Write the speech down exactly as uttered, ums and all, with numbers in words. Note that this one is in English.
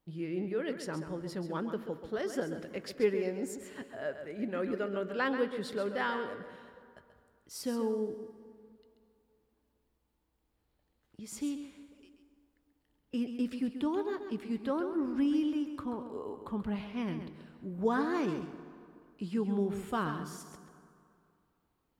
You, in your example, is a wonderful, pleasant experience. Uh, you know, you don't know the language, you slow down. So, you see, if you don't, if you don't really co- comprehend why you move fast,